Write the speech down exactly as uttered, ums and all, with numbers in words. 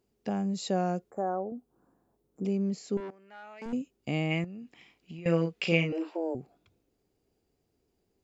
Tansha Cow, Lim Soo Ngee, and Yeo Ken Ho.